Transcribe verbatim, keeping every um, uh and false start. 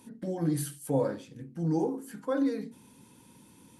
pula e foge. Ele pulou, ficou ali.